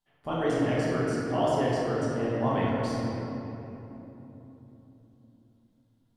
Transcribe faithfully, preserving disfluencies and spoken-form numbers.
Fundraising experts, policy experts, and lawmakers.